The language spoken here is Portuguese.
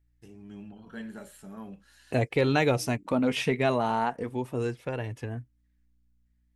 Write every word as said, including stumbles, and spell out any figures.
tem uma organização. É aquele negócio, né? Quando eu chegar lá, eu vou fazer diferente, né?